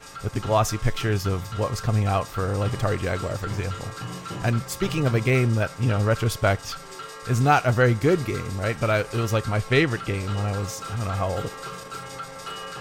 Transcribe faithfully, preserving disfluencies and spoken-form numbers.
with the glossy pictures of what was coming out for like Atari Jaguar, for example. And speaking of a game that, you know, in retrospect is not a very good game, right? But I, it was like my favorite game when I was, I don't know how old,